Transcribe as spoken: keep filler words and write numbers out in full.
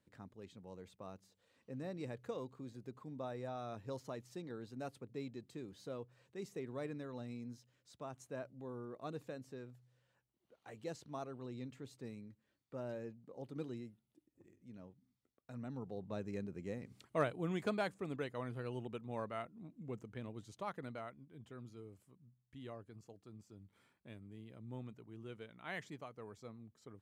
compilation of all their spots. And then you had Coke, who's the Kumbaya Hillside Singers, and that's what they did too. So they stayed right in their lanes, spots that were unoffensive, I guess moderately interesting, but ultimately, you know, unmemorable by the end of the game. All right. When we come back from the break, I want to talk a little bit more about what the panel was just talking about in terms of P R consultants and and the uh, moment that we live in. I actually thought there were some sort of